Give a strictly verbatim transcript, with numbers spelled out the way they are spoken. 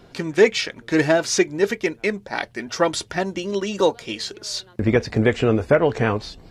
conviction could have significant impact in Trump's pending legal cases. If he gets a conviction on the federal counts,